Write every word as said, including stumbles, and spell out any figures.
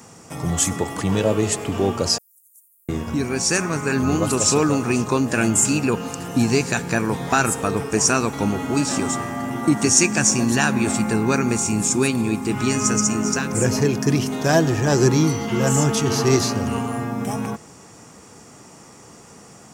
como si por primera vez tu boca se... Y reservas del mundo solo un rincón tranquilo y dejas caer los párpados pesados como juicios y te secas sin labios y te duermes sin sueño y te piensas sin sangre. Tras el cristal ya gris la noche cesa.